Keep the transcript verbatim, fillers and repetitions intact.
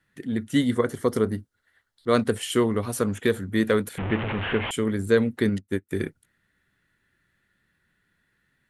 اللي بتيجي في وقت الفترة دي، لو انت في الشغل وحصل مشكلة في البيت، او انت في البيت حصل مشكلة في الشغل، ازاي ممكن ت- ت-